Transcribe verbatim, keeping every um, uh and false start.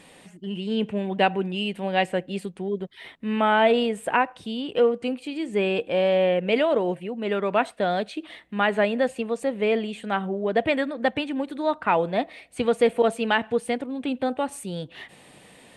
limpo, um lugar bonito, um lugar isso, isso tudo. Mas aqui eu tenho que te dizer, é, melhorou, viu? Melhorou bastante, mas ainda assim você vê lixo na rua, dependendo, depende muito do local, né? Se você for assim mais pro centro, não tem tanto assim.